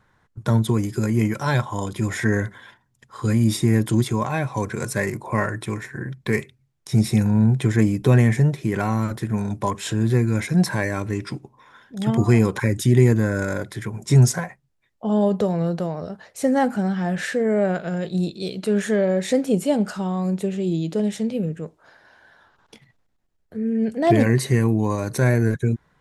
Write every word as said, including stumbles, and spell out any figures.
当做一个业余爱好，就是和一些足球爱好者在一块儿，就是对进行就是以锻炼身体啦，这种保持这个身材呀为主，就不会有哦太激烈的这种竞赛。哦，懂了懂了。现在可能还是呃以以就是身体健康，就是以锻炼身体为主。嗯，那对，你而且我在的这。